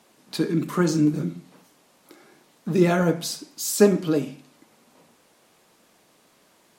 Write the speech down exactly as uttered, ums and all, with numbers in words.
to imprison them. The Arabs simply